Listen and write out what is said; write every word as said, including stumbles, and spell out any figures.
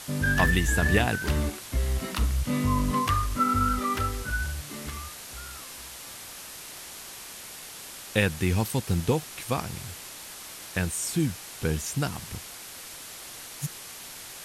av Lisa Bjärbo. Eddie har fått en dockvagn. En supersnabb.